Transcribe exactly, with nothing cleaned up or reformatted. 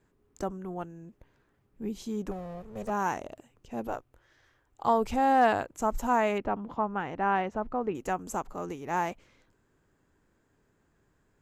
จำนวนวิธีดูไม่ได้แค่แบบเอาแค่ซับไทยจำความหมายได้ซับเกาหลีจำศัพท์เกาหลีได้